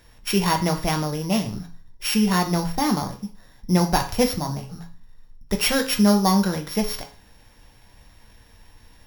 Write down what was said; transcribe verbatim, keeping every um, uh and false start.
She had no family name. She had no family, no baptismal name. The church no longer existed.